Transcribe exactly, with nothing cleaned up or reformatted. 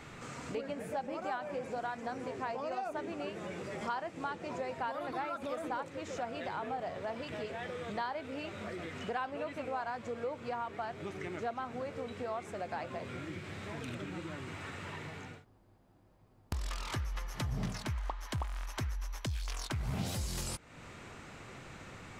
लेकिन सभी की आंखें इस दौरान नम दिखाई दी और सभी ने भारत मां के जयकारे लगाए। इसके साथ ही शहीद अमर रहे के नारे भी ग्रामीणों के द्वारा, जो लोग यहां पर जमा हुए थे उनकी ओर से लगाए गए।